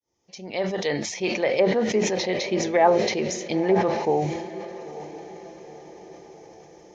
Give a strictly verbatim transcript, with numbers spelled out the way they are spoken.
evidence Hitler ever visited his relatives in Liverpool.